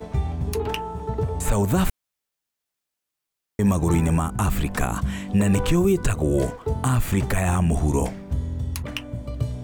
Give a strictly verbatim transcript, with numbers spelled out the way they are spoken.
South Africa maguru-inĩ ma Africa na nikio witagwo Africa ya muhuro.